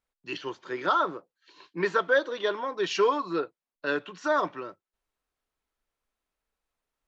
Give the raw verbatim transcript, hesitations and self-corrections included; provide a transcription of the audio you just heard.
des choses très graves, mais ça peut être également des choses euh, toutes simples.